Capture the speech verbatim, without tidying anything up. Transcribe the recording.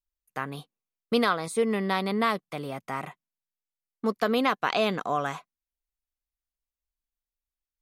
Tani. Minä olen synnynnäinen näyttelijätär. Mutta minäpä en ole.